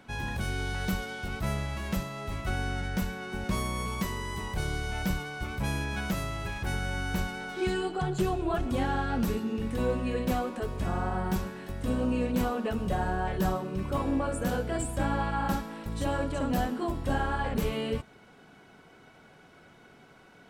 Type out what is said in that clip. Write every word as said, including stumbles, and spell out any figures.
Như con chung một nhà, mình thương yêu nhau thật thà, thương yêu nhau đậm đà, lòng không bao giờ cách xa, trao cho ngàn khúc ca để